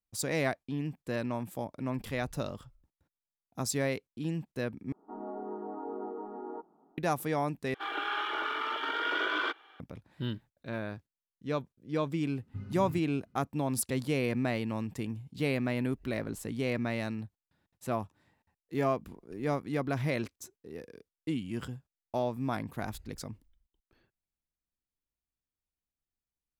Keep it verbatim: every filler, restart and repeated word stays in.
så är jag inte någon, for, någon kreatör. Alltså jag är inte... Det är därför jag inte är... Mm. Uh, jag, jag, vill, jag vill att någon ska ge mig någonting. Ge mig en upplevelse. Ge mig en... Så. Jag, jag, jag blir helt uh, yr av Minecraft liksom.